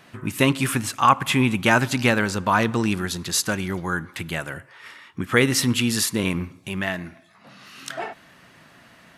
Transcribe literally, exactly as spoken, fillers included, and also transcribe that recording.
We thank you for this opportunity to gather together as a body of believers and to study your word together. We pray this in Jesus' name. Amen.